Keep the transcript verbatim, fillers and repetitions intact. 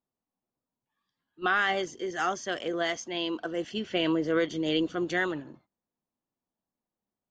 Mies is also a last name of a few families originating from Germany.